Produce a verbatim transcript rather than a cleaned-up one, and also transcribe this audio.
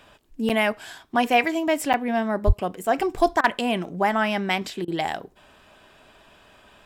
You know, my favourite thing about Celebrity Memoir Book Club is I can put that in when I am mentally low.